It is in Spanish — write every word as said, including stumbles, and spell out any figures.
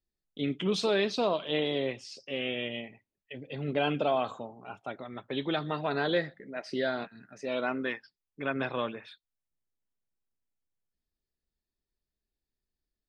Incluso eso es, eh, es, es un gran trabajo. Hasta con las películas más banales hacía, hacía grandes, grandes roles.